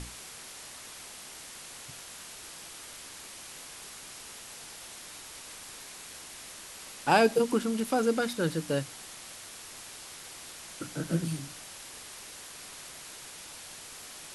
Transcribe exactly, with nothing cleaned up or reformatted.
Ah, eu tenho o costume de fazer bastante até.